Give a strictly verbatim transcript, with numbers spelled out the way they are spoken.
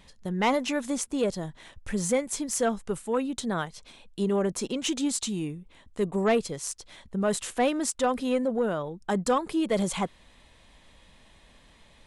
The manager of this theatre presents himself before you tonight in order to introduce to you the greatest, the most famous donkey in the world, a donkey that has had